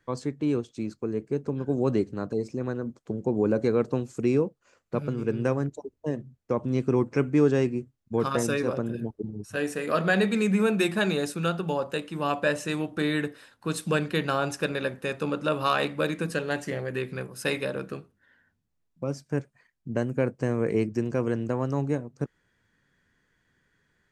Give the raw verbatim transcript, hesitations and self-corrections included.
Curiosity है उस चीज को लेके, तो मेरे को वो देखना था, इसलिए मैंने तुमको बोला कि अगर तुम फ्री हो तो अपन हम्म। वृंदावन चलते हैं, तो अपनी एक रोड ट्रिप भी हो जाएगी, बहुत हाँ टाइम सही से बात अपन है। ने मौका नहीं सही सही। और मैंने भी निधिवन देखा नहीं है, सुना तो बहुत है कि वहां पे ऐसे वो पेड़ कुछ बन के डांस करने लगते हैं, तो मतलब हाँ एक बार ही तो चलना चाहिए हमें देखने को, सही कह रहे हो तुम। किया। बस फिर डन करते हैं, एक दिन का वृंदावन हो गया, फिर